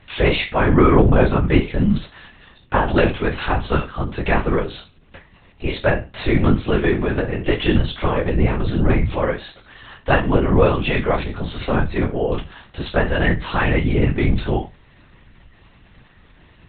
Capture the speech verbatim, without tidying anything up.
fished by rural Mozambicans, and lived with Hadza hunter-gatherers. He spent two months living with an indigenous tribe in the Amazon rainforest, then won a Royal Geographical Society award to spend an entire year being taught.